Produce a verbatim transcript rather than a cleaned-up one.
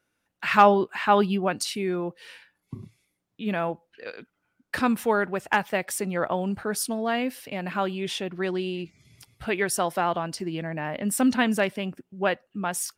how how you want to, you know, come forward with ethics in your own personal life and how you should really put yourself out onto the internet. And sometimes I think what Musk